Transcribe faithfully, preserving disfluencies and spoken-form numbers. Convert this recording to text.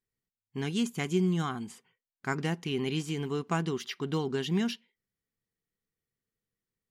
Но есть один нюанс. Когда ты на резиновую подушечку долго жмешь,